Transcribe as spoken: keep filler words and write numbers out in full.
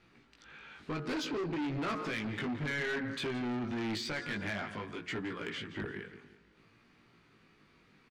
But this will be nothing compared to the second half of the tribulation period.